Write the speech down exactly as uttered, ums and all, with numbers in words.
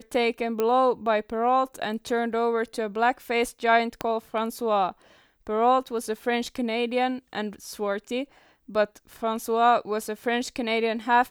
taken below by Perrault and turned over to a black-faced giant called Francois. Perrault was a French-Canadian and swarthy, but Francois was a French-Canadian half